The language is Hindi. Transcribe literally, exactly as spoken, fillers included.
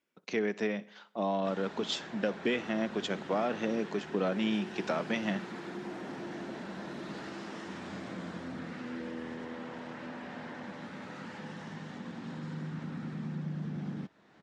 रखे हुए थे और कुछ डब्बे हैं, कुछ अखबार है, कुछ पुरानी किताबें हैं।